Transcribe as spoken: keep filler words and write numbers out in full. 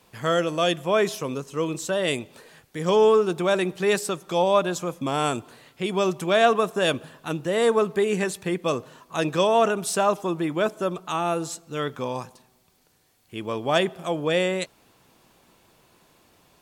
I heard a loud voice from the throne saying, "Behold, the dwelling place of God is with man. He will dwell with them, and they will be his people, and God himself will be with them as their God. He will wipe away